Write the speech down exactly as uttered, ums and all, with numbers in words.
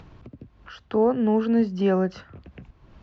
что нужно сделать